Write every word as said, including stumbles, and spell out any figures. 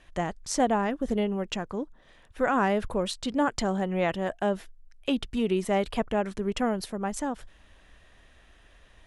"That," said I, with an inward chuckle, for I, of course, did not tell Henrietta of eight beauties I had kept out of the returns for myself.